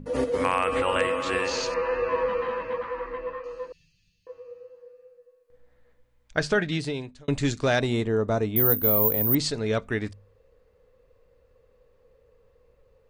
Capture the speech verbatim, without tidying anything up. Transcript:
I started using Tone two's Gladiator about a year ago and recently upgraded